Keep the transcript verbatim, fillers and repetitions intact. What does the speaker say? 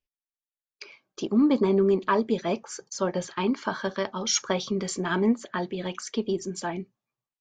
Die Umbenennung in Albirex soll das einfachere Aussprechen des Namens Albirex gewesen sein.